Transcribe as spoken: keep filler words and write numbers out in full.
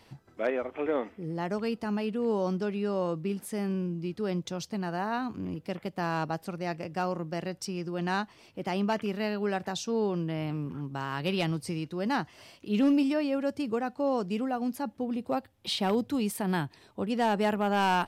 Bai, arratsaldeon. Laurogeita hamairu ondorio biltzen dituen txostena da, ikerketa batzordeak gaur berretsi duena, eta hainbat irregulartasun eh, ba, agerian utzi dituena. Hiru milioi eurotik gorako diru laguntza publikoak xautu izana. Hori da behar bada